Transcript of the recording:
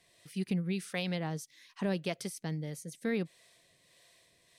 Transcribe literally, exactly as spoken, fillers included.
If you can reframe it as, how do I get to spend this? It's very